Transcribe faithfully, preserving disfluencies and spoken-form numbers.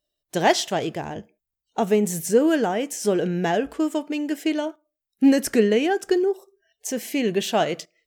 De Recht war egal. A wenn's so leid soll im Maulkurve op min Gefehler? Net geleiert genug? Zuviel gescheit.